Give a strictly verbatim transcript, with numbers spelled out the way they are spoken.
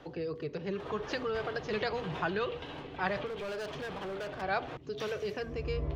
ওকে ওকে তো হেল্প করছে কোনো ব্যাপার না, ছেলেটা খুব ভালো। আর এখনো বলা যাচ্ছে না ভালো না খারাপ। তো চলো এখান থেকে